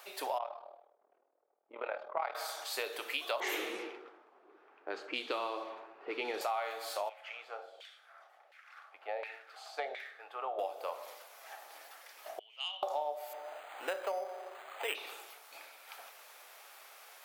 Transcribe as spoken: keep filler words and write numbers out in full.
to us, even as Christ said to Peter, as Peter, taking his eyes off Jesus, began to sink into the water. O thou of little faith.